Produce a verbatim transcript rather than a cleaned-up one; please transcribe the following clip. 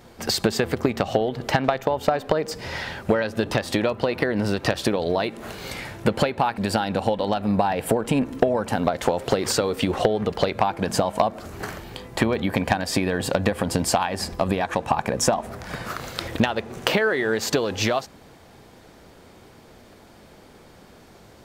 specifically to hold ten by twelve size plates, whereas the Testudo plate carrier, and this is a Testudo Light, the plate pocket designed to hold eleven by fourteen or ten by twelve plates. So if you hold the plate pocket itself up to it, you can kind of see there's a difference in size of the actual pocket itself. Now the carrier is still adjustable.